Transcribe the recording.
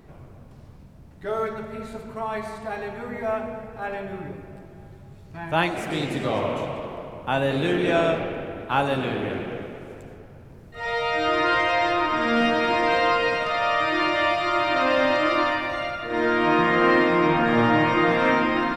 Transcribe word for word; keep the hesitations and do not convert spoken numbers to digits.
Go in the peace of Christ. Alleluia, alleluia. Thanks, Thanks be to God. Alleluia, alleluia.